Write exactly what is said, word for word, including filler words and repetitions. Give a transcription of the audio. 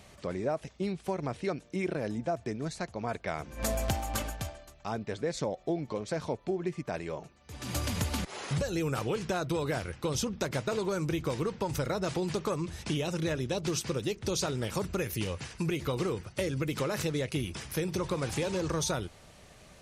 Actualidad, información y realidad de nuestra comarca. Antes de eso, un consejo publicitario. Dale una vuelta a tu hogar. Consulta catálogo en bricogroup ponferrada punto com y haz realidad tus proyectos al mejor precio. Bricogroup, el bricolaje de aquí. Centro Comercial El Rosal.